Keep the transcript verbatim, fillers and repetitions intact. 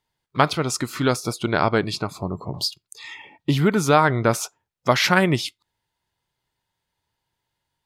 manchmal das Gefühl hast, dass du in der Arbeit nicht nach vorne kommst. Ich würde sagen, dass wahrscheinlich